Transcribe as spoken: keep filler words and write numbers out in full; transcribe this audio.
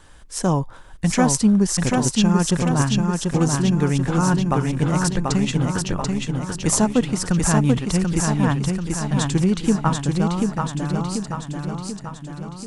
So, entrusting with the charge of the land was lingering hard by in expectation, expectation, he suffered his companion to take his hand and to lead him up to lead him up to lead him up to lead him up to lead him up to lead him